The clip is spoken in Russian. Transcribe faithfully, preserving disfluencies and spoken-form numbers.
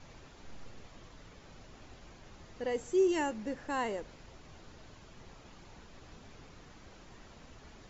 Россия отдыхает.